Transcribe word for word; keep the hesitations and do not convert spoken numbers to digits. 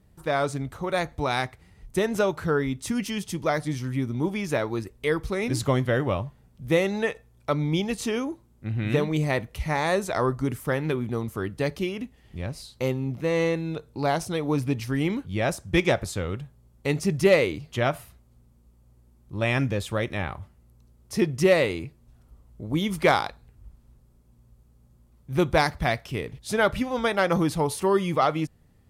thousand, Kodak Black, Denzel Curry, Two Jews, Two Black Dudes review the movies. That was Airplane. This is going very well. Then Aminatou. Mm-hmm. Then we had Kaz, our good friend that we've known for a decade. Yes. And then last night was The Dream. Yes, big episode. And today... Jeff, land this right now. Today, we've got The Backpack Kid. So now, people might not know his whole story. You've obviously